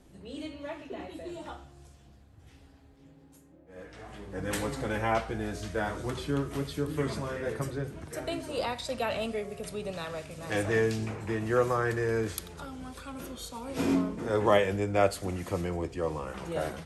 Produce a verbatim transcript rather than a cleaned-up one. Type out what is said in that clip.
We didn't recognize him. Yeah. And then what's going to happen is that what's your what's your first line that comes in? I think he actually got angry because we did not recognize and him. And then then your line is. Um, I kind of feel sorry for him. Uh, right, and then that's when you come in with your line. Okay. Yeah.